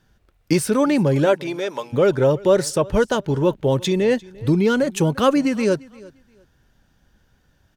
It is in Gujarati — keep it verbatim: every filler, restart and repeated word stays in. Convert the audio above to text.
ઈસરોની મહિલા ટીમે મંગળ ગ્રહ પર સફળતાપૂર્વક પહોંચીને દુનિયાને ચોંકાવી દીધી હતી.